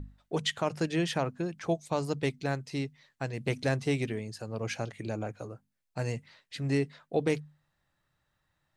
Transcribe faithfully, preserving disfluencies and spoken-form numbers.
o çıkartacağı şarkı çok fazla beklenti hani beklentiye giriyor insanlar o şarkıyla alakalı. Hani şimdi o